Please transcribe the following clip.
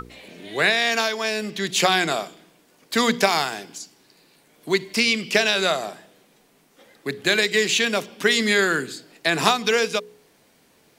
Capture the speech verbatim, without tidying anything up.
When I went to China two times with Team Canada, with delegation of premiers and hundreds of